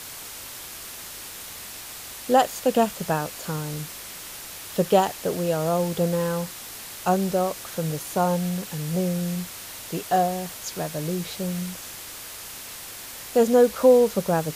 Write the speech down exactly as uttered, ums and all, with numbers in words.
Let's forget about time. Forget that we are older now, undock from the sun and moon, the earth's revolutions. There's no call for gravity